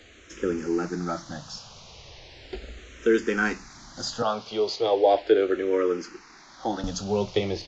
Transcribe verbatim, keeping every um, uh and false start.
killing eleven roughnecks. Thursday night, a strong fuel smell wafted over New Orleans, holding its world-famous